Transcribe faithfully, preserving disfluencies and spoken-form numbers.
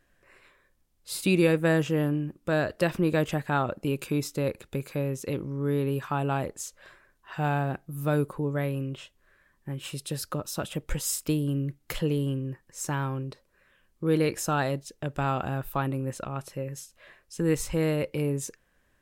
studio version, but definitely go check out the acoustic because it really highlights her vocal range, and she's just got such a pristine, clean sound. Really excited about uh, finding this artist. So this here is